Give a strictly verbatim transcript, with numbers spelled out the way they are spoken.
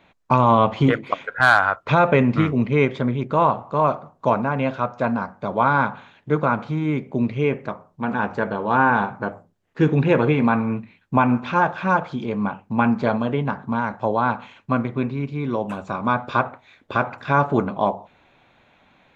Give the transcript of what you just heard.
อ่าพี่เอ็มสองจุดห้าครับถ้าเป็นที่อืมกรุงเทพใช่ไหมพี่ก็ก็ก่อนหน้านี้ครับจะหนักแต่ว่าด้วยความที่กรุงเทพกับมันอาจจะแบบว่าแบบคือกรุงเทพอะพี่มันมันค่าค่าพีเอ็มอะมันจะไม่ได้หนักมากเพราะว่ามันเป็นพื้นที่ที่ลมอะสามารถพัดพัดค่าฝุ่นออก